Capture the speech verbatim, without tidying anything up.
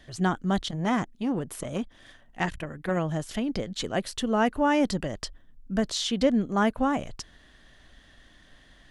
There's not much in that, you would say. After a girl has fainted, she likes to lie quiet a bit. But she didn't lie quiet.